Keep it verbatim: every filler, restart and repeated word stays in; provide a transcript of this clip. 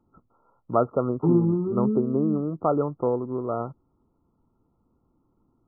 Basicamente, uhum. não tem nenhum paleontólogo lá